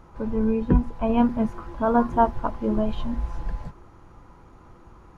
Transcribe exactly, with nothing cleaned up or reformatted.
For the region's Ayam and Scutellata populations.